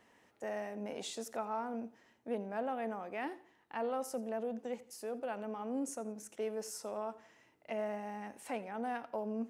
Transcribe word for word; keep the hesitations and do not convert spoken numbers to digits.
vi ikke skal ha vindmøller i Norge, eller så blir du drittsur på denne mannen som skriver så eh, fengende om